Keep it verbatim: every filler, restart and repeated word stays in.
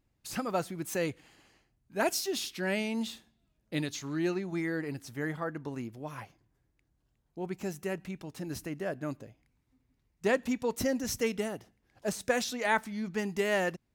Some of us, we would say, that's just strange, and it's really weird, and it's very hard to believe. Why? Well, because dead people tend to stay dead, don't they? Dead people tend to stay dead, especially after you've been dead